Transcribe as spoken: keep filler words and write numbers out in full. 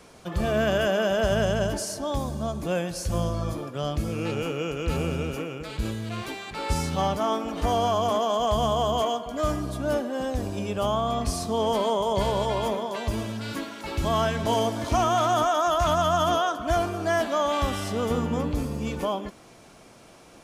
날 사랑을 사랑하는 죄이라서 말 못하는 내 가슴은 비방